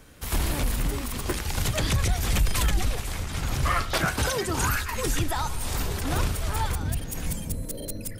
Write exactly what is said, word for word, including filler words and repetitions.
冻住，不洗澡。